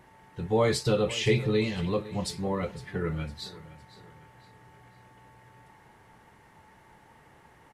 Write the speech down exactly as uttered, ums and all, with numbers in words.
The boy stood up shakily and looked once more at the pyramids.